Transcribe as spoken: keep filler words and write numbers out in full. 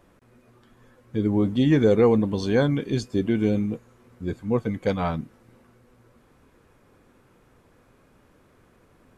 D wigi i d arraw n Meẓyan i as-d-ilulen di tmurt n Kanɛan.